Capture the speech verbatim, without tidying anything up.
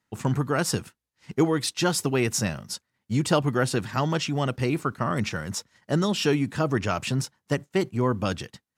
from Progressive. It works just the way it sounds. You tell Progressive how much you want to pay for car insurance, and they'll show you coverage options that fit your budget.